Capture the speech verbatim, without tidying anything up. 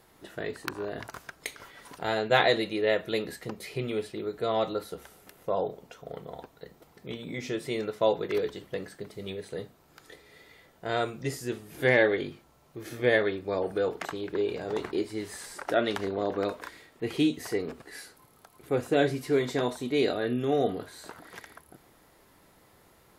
faces there. And that L E D there blinks continuously regardless of fault or not. It, you should have seen in the fault video, it just blinks continuously. Um, this is a very, very well built T V. I mean, it is stunningly well built. The heat sinks for a thirty-two inch L C D are enormous.